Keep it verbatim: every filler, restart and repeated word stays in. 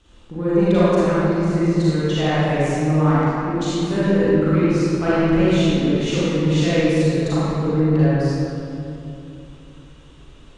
The worthy doctor handed his visitor a chair facing the light, which he further increased by impatiently shuffling the shades to the top of the windows.